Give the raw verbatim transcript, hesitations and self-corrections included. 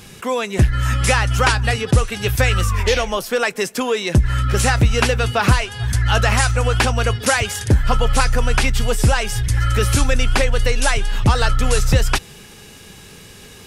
Screwing you, got dropped, now you're broken, you're famous. It almost feel like there's two of you, cause half of you living for hype, other half know it come with a price. Humble pie, come and get you a slice, cause too many pay with their life. All I do is just